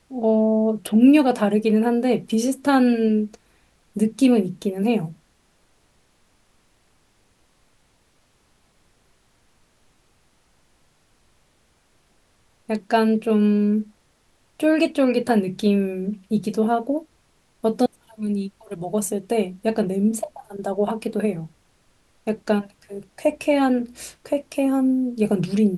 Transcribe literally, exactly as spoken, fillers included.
어, 종류가 다르기는 한데 비슷한 느낌은 있기는 해요. 약간 좀 쫄깃쫄깃한 느낌이기도 하고 어떤 사람은 이거를 먹었을 때 약간 냄새가 난다고 하기도 해요. 약간 그 쾌쾌한, 쾌쾌한 약간 누린내?